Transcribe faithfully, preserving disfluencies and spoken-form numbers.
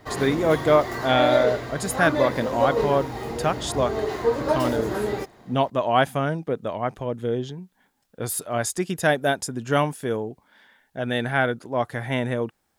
Actually, I got, uh, I just had like an iPod Touch, like kind of, not the iPhone, but the iPod version. I sticky taped that to the drum fill and then had it like a handheld